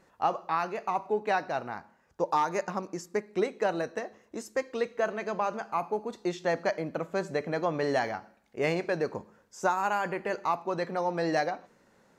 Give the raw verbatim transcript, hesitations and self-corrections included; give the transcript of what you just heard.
अब आगे आपको क्या करना है, तो आगे हम इस पे क्लिक कर लेते हैं। इस पे क्लिक करने के बाद में आपको कुछ इस टाइप का इंटरफेस देखने को मिल जाएगा। यहीं पे देखो सारा डिटेल आपको देखने को मिल जाएगा।